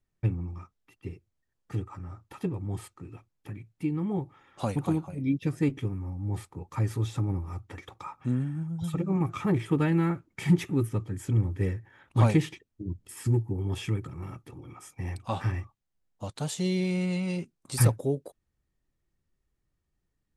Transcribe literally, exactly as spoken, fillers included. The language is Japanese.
いものが出てくるかな。例えばモスクだったりっていうのも、はいもともとはいはい。ギリシャ正教のモスクを改装したものがあったりとか、うーそれがまあん。かなり巨大な建築物だったりするので、まあはい。景色もすごく面白いかなと思いますね。あ、はい。私、実ははい。高校